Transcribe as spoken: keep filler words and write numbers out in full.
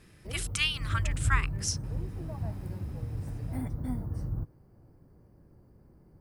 Fifteen hundred francs.